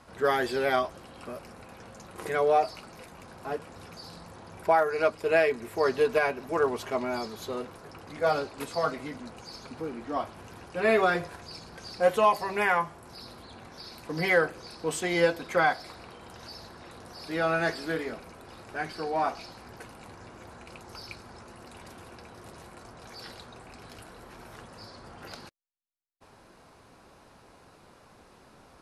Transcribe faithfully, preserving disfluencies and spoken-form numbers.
dries it out. But you know what? I fired it up today. Before I did that, water was coming out of it, so you gotta. It's hard to keep it completely dry. But anyway, that's all from now. From here, we'll see you at the track. See you on the next video. Thanks for watching.